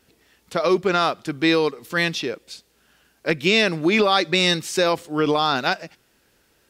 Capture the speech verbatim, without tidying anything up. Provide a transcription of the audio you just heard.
to open up, to build friendships. Again, we like being self-reliant. I,